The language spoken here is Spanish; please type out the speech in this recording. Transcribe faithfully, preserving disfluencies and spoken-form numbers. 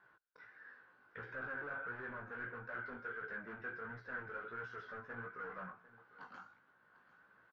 Esta regla prohíbe mantener contacto entre pretendiente tonista mientras dure su estancia en el programa.